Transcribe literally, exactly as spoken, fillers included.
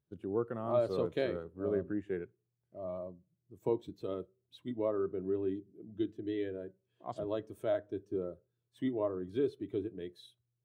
that you're working on. Uh, that's so okay. It's, uh, really um, appreciate it. Uh, the folks at uh, Sweetwater have been really good to me, and I, awesome. I like the fact that uh, Sweetwater exists because it makes